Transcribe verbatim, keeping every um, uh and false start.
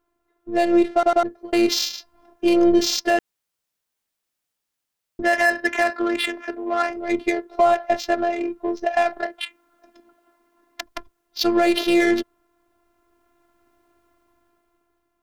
Then we found a place in the study that has the calculation for the line right here. Plot S M A equals the average. So right here